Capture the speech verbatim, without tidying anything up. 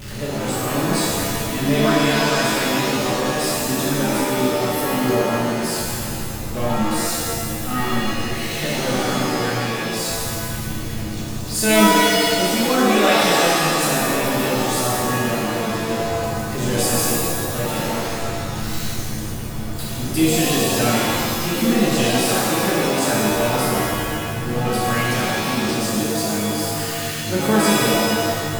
So, if you want to be like that, you just have to build yourself and you don't want to do it because you're sensitive like that. You should have just done it. If you committed genocide, you could at least have the balls to blow his brains out and use his genocides. But of course he did.